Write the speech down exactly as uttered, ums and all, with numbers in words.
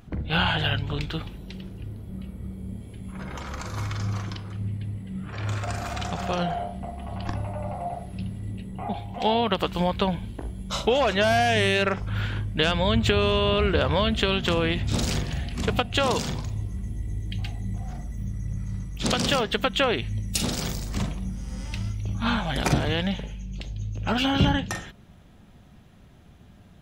Ya, jalan buntu. Apa? Oh, oh dapat pemotong. Oh, anjir. Dia muncul, dia muncul, coy. Cepat, coy. Cepat, coy, cepat, coy. Ah, banyak gaya nih. Lari, lari, lari.